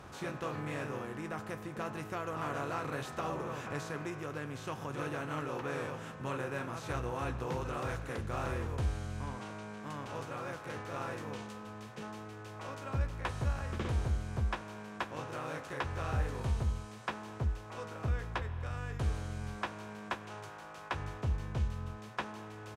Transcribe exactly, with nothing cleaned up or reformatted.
Siento el miedo, heridas que cicatrizaron ahora las restauro. Ese brillo de mis ojos yo ya no lo veo. Volé demasiado alto, otra vez que caigo. uh, uh, Otra vez que caigo. Otra vez que caigo. Otra vez que caigo.